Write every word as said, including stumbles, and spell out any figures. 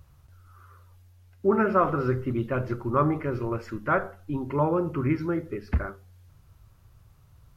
Unes altres activitats econòmiques a la ciutat inclouen turisme i pesca.